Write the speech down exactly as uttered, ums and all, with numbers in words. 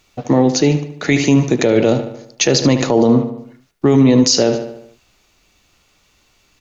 Admiralty, Creaking Pagoda, Chesme Column, Rumyantsev.